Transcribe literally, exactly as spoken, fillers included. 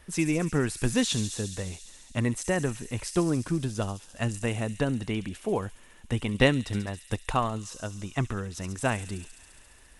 See the Emperor's position, said they, and instead of extolling Kutuzov as they had done the day before, they condemned him as the cause of the Emperor's anxiety.